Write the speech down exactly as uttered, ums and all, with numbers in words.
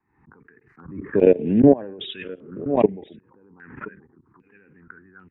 Adică nu are rost să nu are rost să mai în frate, puterea de încălzire